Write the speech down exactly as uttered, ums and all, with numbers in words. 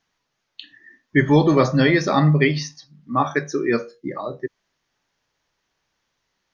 Bevor du was Neues anbrichst, mache zuerst die alte.